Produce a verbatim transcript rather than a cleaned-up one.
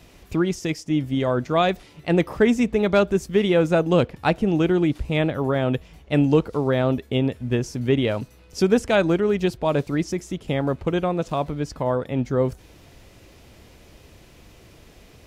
three sixty V R drive. And the crazy thing about this video is that, look, I can literally pan around and look around in this video. So this guy literally just bought a three sixty camera, put it on the top of his car, and drove